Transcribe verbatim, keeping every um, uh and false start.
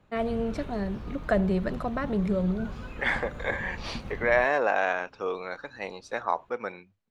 À, nhưng chắc là lúc cần thì vẫn combat bình thường, đúng không? Thực ra á là thường là khách hàng sẽ họp với mình